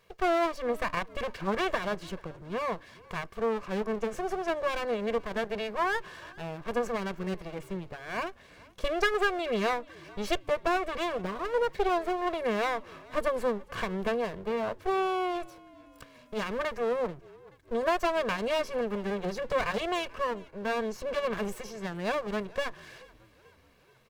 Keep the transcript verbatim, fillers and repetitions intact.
히포 하시면서 앞뒤로 별을 달아주셨거든요. 그러니까 앞으로 가요광장 승승장구하라는 의미로 받아들이고 에, 화장솜 하나 보내드리겠습니다. 김정선님이요. 이십 대 딸들이 너무나 필요한 선물이네요. 화장솜 감당이 안 돼요. 플리즈. 이 아무래도 눈화장을 많이 하시는 분들은 요즘 또 아이 메이크업만 신경을 많이 쓰시잖아요. 그러니까